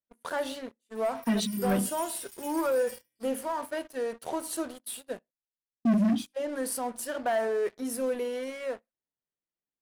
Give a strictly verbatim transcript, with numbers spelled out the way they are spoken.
fragile, tu vois, fragile, dans ouais. le sens où euh, des fois, en fait, euh, trop de solitude, mmh. je vais me sentir bah, euh, isolée,